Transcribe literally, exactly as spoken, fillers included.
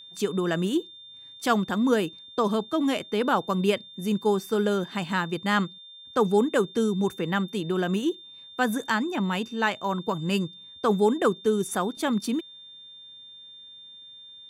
triệu đô la Mỹ. Trong tháng mười, tổ hợp công nghệ tế bào quang điện Jinko Solar Hai Hà Việt Nam, tổng vốn đầu tư một phẩy năm tỷ đô la Mỹ và dự án nhà máy Lion Quảng Ninh, tổng vốn đầu tư sáu trăm chín mươi